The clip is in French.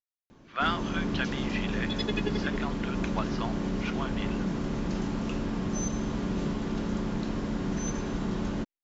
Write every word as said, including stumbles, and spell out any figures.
vingt rue Camille Gillet, cinquante-deux trois cents, Joinville.